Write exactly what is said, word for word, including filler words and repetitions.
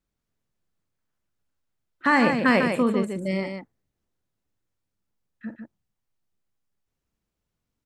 はい、はい、そうですね。